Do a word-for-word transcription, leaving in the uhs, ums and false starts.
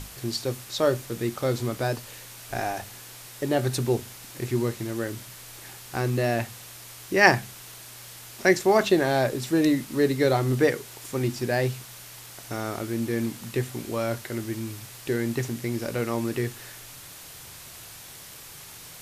and stuff. Sorry for the clothes on my bed. Uh, inevitable if you work in a room. And uh, yeah, thanks for watching. Uh, it's really really good. I'm a bit funny today. Uh, I've been doing different work and I've been doing different things that I don't normally do.